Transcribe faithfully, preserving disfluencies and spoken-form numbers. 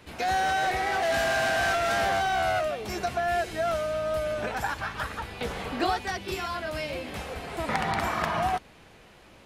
Isabel! Go Turkey all the way!